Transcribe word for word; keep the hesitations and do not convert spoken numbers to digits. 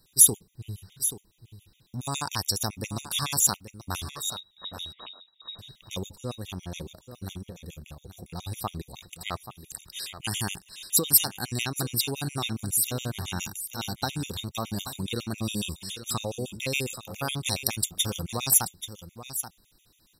ที่สุดที่สุดว่าอาจจะจำเป็นต้องฆ่าสัตว์มาแต่ว่าเพื่อไปทำอะไรนั้นเดี๋ยวเดี๋ยวผมเล่าให้ฟังดีกว่าครับฟังดีกว่านะฮะส่วนสัตว์อันนี้มันชื่อว่านอนมอนสเตอร์นะฮะตั้งอยู่ทางตอนเหนือของเยอรมนีเขาได้ร่างแผนการฉุกเฉินว่าสัตว์เฉินว่าสัตว์